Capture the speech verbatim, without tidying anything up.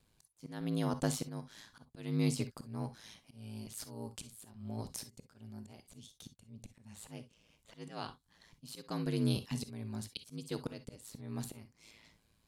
ちなみに私の Apple Music の、えー、総決算もついてくるので、ぜひ聞いてみてください。それではにしゅうかんぶりに始まります。いちにち遅れてすみません。